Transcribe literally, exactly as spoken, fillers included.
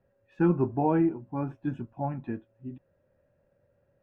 So the boy was disappointed.